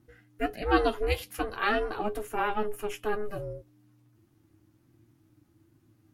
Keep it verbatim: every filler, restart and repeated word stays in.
wird immer noch nicht von allen Autofahrern verstanden.